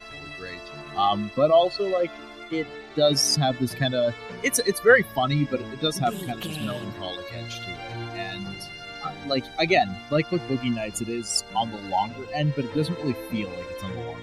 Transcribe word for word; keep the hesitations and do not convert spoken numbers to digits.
great. Um, but also, like, it does have this kind of... It's it's very funny, but it does have kind of this melancholic edge to it. And, uh, like, again, like with Boogie Nights, it is on the longer end, but it doesn't really feel like it's on the longer